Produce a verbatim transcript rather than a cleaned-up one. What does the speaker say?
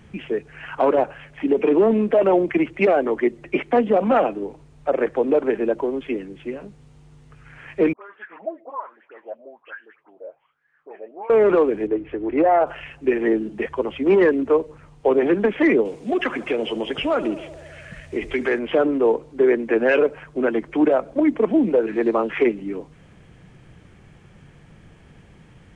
dice. Ahora, si le preguntan a un cristiano que está llamado a responder desde la conciencia, entonces es muy probable que haya muchas lecturas, desde el miedo, desde la inseguridad, desde el desconocimiento o desde el deseo. Muchos cristianos homosexuales, estoy pensando, deben tener una lectura muy profunda desde el Evangelio.